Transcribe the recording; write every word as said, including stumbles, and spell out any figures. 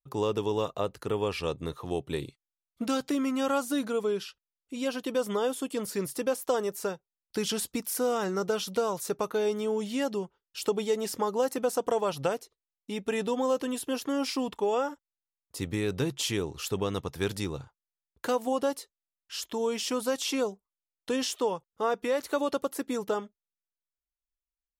закладывала от кровожадных воплей. «Да ты меня разыгрываешь! Я же тебя знаю, сукин сын, с тебя станется! Ты же специально дождался, пока я не уеду, чтобы я не смогла тебя сопровождать, и придумал эту несмешную шутку, а?» «Тебе дать чел, чтобы она подтвердила?» «Кого дать? Что еще за чел? Ты что, опять кого-то подцепил там?»